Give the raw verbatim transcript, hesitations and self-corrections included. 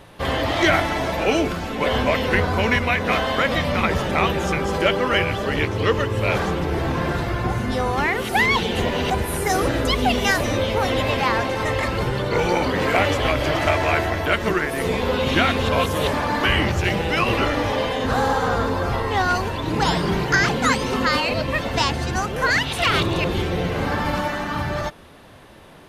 Yeah, oh, but Buttering Pony might not recognize town since decorated for Ytlurbertfest. You're right! It's so different now that you pointed it out. Oh, Yak's not just have eye for decorating. Yak's also an amazing builder. No way! I thought you hired a professional contractor.